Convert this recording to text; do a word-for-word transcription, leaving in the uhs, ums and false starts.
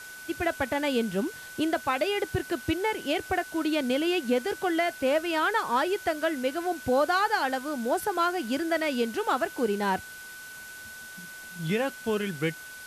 மதிப்பிடப்பட்டன என்றும் இந்த படையெடுப்பிற்கு பின்னர் ஏற்படக்கூடிய நிலையை எதிர்கொள்ள தேவையான ஆயுதங்கள் மிகவும் போதாத அளவு மோசமாக இருந்தன என்றும் அவர் கூறினார். ஈராக் போரில்